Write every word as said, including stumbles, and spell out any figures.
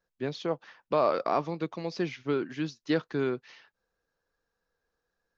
Bien sûr. Bah, avant de commencer, je veux juste dire que